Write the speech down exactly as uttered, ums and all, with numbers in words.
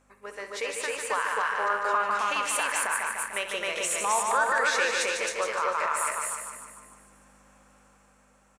with adjacent flat or concave sides, making it a small burger-shaped hippocampus.